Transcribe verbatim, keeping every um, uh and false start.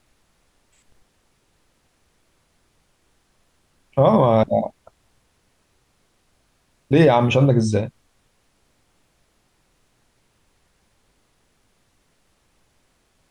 اه ما- ليه يا عم مش عندك ازاي؟